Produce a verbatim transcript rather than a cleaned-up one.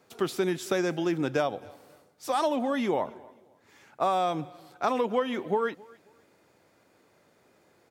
percentage say they believe in the devil. So I don't know where you are. Um, I don't know where you where.